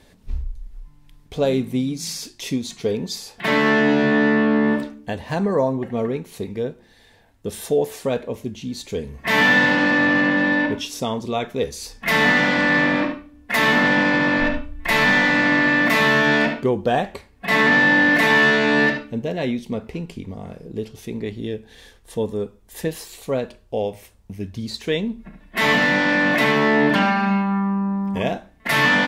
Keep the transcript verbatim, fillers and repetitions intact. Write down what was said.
play these two strings and hammer on with my ring finger the fourth fret of the G string, which sounds like this. Go back, and then I use my pinky, my little finger here, for the fifth fret of the D string. Yeah.